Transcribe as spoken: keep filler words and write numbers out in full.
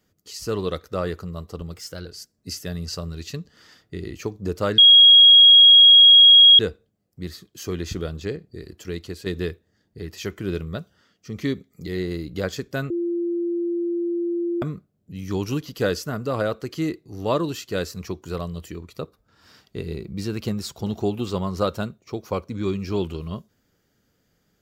kişisel olarak daha yakından tanımak isterler, isteyen insanlar için e, çok detaylı bir söyleşi bence. E, Türey Kese'ye de e, teşekkür ederim ben. Çünkü e, gerçekten hem yolculuk hikayesini hem de hayattaki varoluş hikayesini çok güzel anlatıyor bu kitap. E, bize de kendisi konuk olduğu zaman zaten çok farklı bir oyuncu olduğunu,